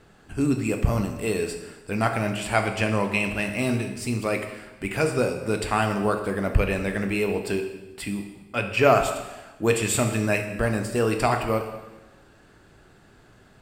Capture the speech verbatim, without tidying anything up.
who the opponent is. They're not going to just have a general game plan, and it seems like because the the time and work they're going to put in, they're going to be able to to adjust, which is something that Brandon Staley talked about